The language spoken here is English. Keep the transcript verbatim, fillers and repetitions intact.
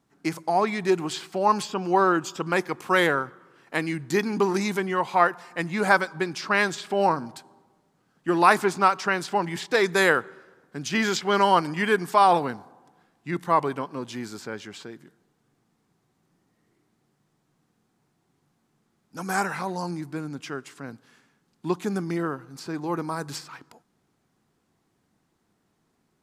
if all you did was form some words to make a prayer and you didn't believe in your heart and you haven't been transformed, your life is not transformed, you stayed there and Jesus went on and you didn't follow him, you probably don't know Jesus as your Savior. No matter how long you've been in the church, friend, look in the mirror and say, Lord, am I a disciple?